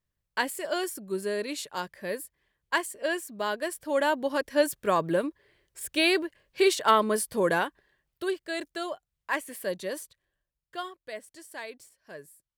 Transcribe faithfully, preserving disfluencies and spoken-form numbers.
اسہِ ٲس گُزٲرِش اکھ حظ اسہِ ٲس باغس تھوڑا بہت حظ پرابلِم سکیب ہِش آمٕژ تھوڑا تُہۍ کٔرۍ تو اسہِ سجسٹ کانٛہہ پیسٹہٕ سایڈس حظ۔